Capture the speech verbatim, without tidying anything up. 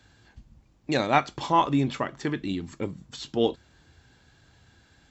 You know, that's part of the interactivity of, of sport.